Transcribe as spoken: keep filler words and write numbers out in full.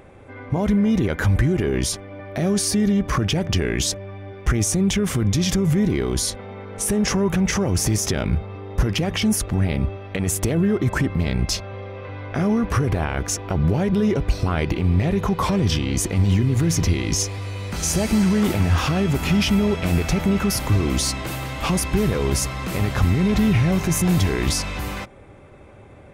multimedia computers, L C D projectors, precenter for digital videos, central control system, projection screen, and stereo equipment. Our products are widely applied in medical colleges and universities, secondary and high vocational and technical schools, hospitals, and community health centers.